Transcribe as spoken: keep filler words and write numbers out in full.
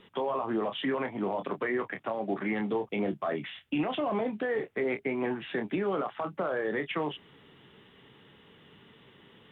todas las violaciones y los atropellos que están ocurriendo en el país. Y no solamente eh, en el sentido de la falta de derechos